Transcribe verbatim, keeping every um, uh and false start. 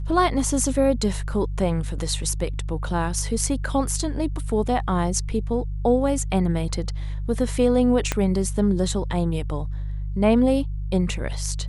Politeness is a very difficult thing for this respectable class, who see constantly before their eyes people always animated with a feeling which renders them little amiable, namely interest.